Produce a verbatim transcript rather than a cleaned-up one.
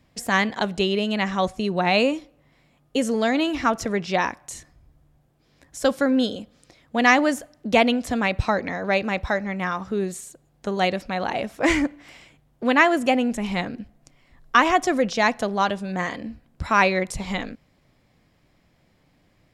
percent of dating in a healthy way is learning how to reject. So for me, when I was getting to my partner, right, my partner now, who's the light of my life, when I was getting to him, I had to reject a lot of men prior to him.